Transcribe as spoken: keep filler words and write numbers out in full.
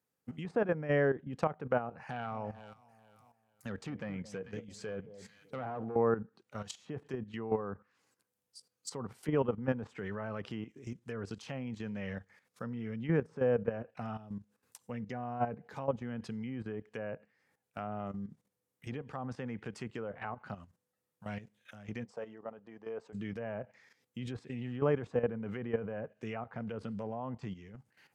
You said in there, you talked about how there were two things that, that you said about how Lord uh, shifted your sort of field of ministry, right? Like he, he, there was a change in there from you. And you had said that um, when God called you into music, that um, he didn't promise any particular outcome, right? Uh, he didn't say you're going to do this or do that. You just, you later said in the video that the outcome doesn't belong to you.